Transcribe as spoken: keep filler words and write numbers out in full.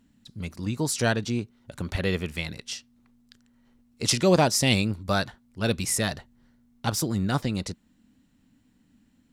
make legal strategy a competitive advantage. It should go without saying, but let it be said, absolutely nothing in